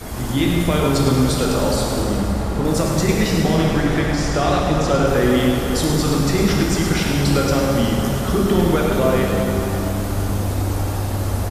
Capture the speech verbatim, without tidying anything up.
Jeden Fall unsere Newsletter auszuprobieren. Von unserem täglichen Morning Briefing Startup Insider Daily zu unseren themenspezifischen Newslettern wie Krypto und Web drei,